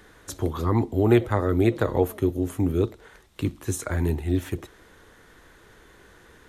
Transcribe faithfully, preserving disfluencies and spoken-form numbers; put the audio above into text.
das Programm ohne Parameter aufgerufen wird, gibt es einen Hilfetext.